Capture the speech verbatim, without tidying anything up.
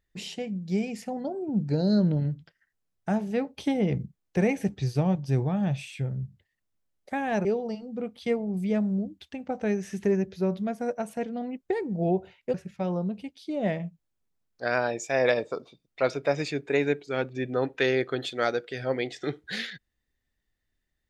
Eu cheguei, se eu não me engano, a ver o quê? Três episódios, eu acho. Cara, eu lembro que eu vi há muito tempo atrás esses três episódios, mas a, a série não me pegou. Eu sei falando o que que é. Ai, sério, é, só- pra você ter assistido três episódios e não ter continuado, é porque realmente não.